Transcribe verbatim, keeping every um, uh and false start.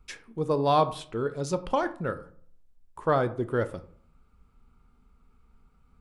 with a lobster as a partner," cried the Gryphon.